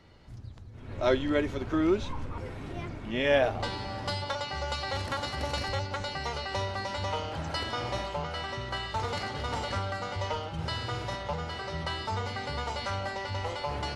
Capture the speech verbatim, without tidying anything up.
Are you ready for the cruise? Yeah. Yeah.